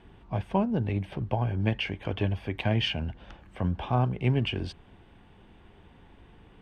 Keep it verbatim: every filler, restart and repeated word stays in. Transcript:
I find the need for biometric identification from palm images